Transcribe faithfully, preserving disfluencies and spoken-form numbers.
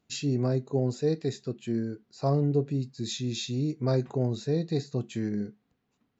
シー マイク音声テスト中。サウンドビーツ シーシー マイク音声テスト中。